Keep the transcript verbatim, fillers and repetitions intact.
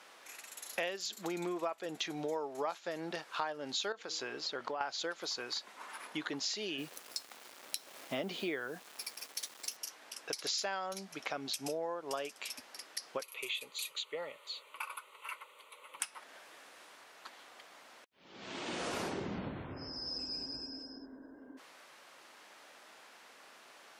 As we move up into more roughened Highland surfaces or glass surfaces, you can see and hear that the sound becomes more like what patients experience.